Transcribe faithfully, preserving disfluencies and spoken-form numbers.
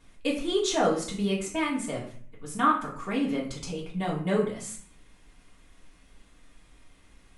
If he chose to be expansive, it was not for Craven to take no notice.